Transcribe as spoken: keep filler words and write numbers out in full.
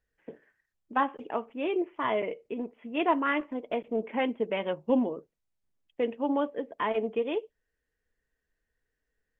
Was ich auf jeden Fall in, zu jeder Mahlzeit essen könnte, wäre Hummus. Ich finde, Hummus ist ein Gericht,